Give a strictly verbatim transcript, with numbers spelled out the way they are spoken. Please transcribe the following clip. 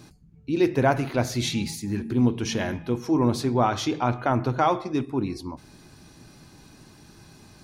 I letterati classicisti del primo Ottocento furono seguaci al canto cauti del purismo.